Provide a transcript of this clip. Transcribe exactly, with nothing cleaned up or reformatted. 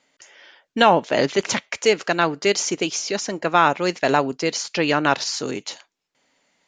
Nofel dditectif gan awdur sydd eisoes yn gyfarwydd fel awdur straeon arswyd.